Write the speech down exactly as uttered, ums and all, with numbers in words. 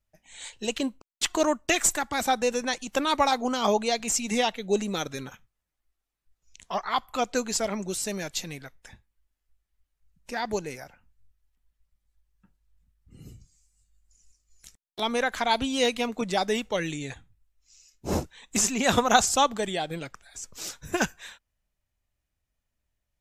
लेकिन पांच करोड़ टैक्स का पैसा दे देना इतना बड़ा गुनाह हो गया कि सीधे आके गोली मार देना, और आप कहते हो कि सर हम गुस्से में अच्छे नहीं लगते। क्या बोले यार। मेरा खराबी ये है कि हम कुछ ज्यादा ही पढ़ लिए, इसलिए हमारा सब गरियाने लगता है।